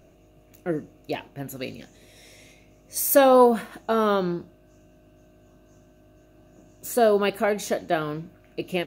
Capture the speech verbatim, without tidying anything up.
Or, yeah, Pennsylvania. So, um, so my card shut down. It can't